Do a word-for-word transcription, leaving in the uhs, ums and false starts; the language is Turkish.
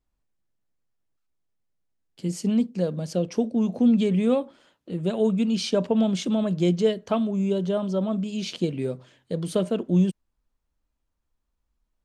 Kesinlikle. Mesela çok uykum geliyor e, ve o gün iş yapamamışım ama gece tam uyuyacağım zaman bir iş geliyor. E bu sefer